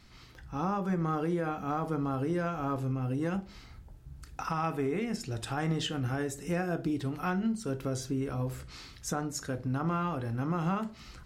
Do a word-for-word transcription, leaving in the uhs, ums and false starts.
Ave Maria, Ave Maria, Ave Maria. Ave ist lateinisch und heißt Ehrerbietung an, so etwas wie auf Sanskrit Nama oder Namaha.